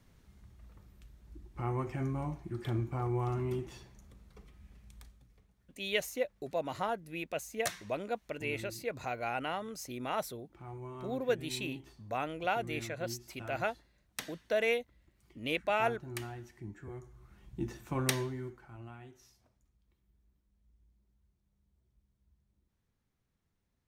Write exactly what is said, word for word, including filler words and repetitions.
Power combo, you can power it. तृतीयस्य उपमहाद्वीपस्य वङ्गप्रदेशस्य भागानां सीमासु पूर्वदिशि बाङ्ग्लादेशः स्थितः, उत्तरे नेपाल्